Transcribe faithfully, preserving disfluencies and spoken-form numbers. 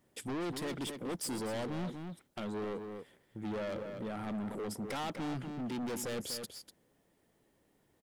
wohl täglich Brot zu sorgen. Also wir, wir haben einen großen Garten, in dem wir selbst